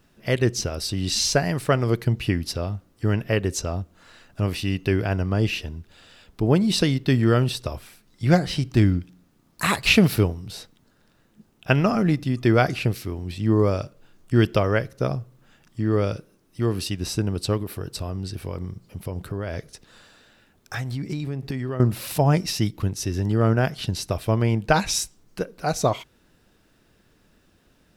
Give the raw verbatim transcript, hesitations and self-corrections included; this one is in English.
Editor. So you sat in front of a computer, you're an editor, and obviously you do animation. But when you say you do your own stuff, you actually do action films. And not only do you do action films, you're a you're a director, you're a you're obviously the cinematographer at times, if I'm if I'm correct. And you even do your own fight sequences and your own action stuff. I mean, that's that's a